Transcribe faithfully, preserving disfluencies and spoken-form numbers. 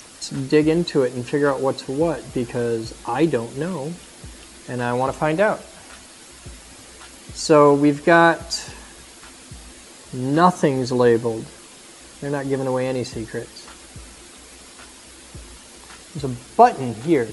to dig into it and figure out what's what, because I don't know and I want to find out. So we've got nothing's labeled. They're not giving away any secrets. There's a button here.